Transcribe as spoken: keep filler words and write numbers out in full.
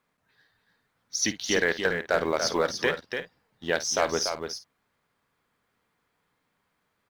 Si quiere tentar la suerte, ya sabes.